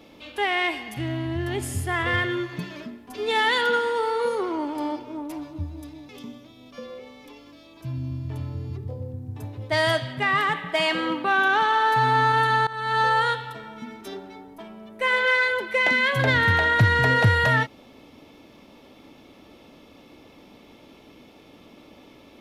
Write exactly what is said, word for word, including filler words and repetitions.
teh gesan nyalu teka tembok kangkana